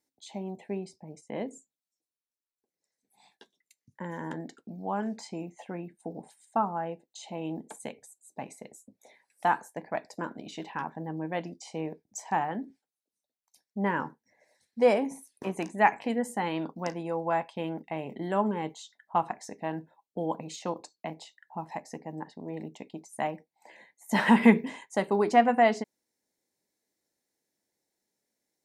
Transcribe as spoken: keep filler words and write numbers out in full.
chain three spaces, and one, two, three, four, five, chain six spaces. That's the correct amount that you should have, and then we're ready to turn. Now, this is exactly the same whether you're working a long edge half hexagon or a short edge half hexagon. That's really tricky to say. So, so for whichever version